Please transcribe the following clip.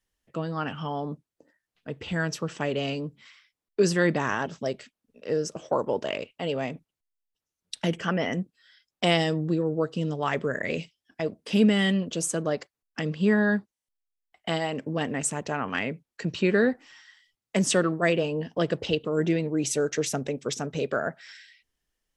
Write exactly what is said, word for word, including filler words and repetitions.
going on at home. My parents were fighting. It was very bad. Like it was a horrible day. Anyway, I'd come in and we were working in the library. I came in, just said like, I'm here, and went and I sat down on my computer and started writing like a paper or doing research or something for some paper.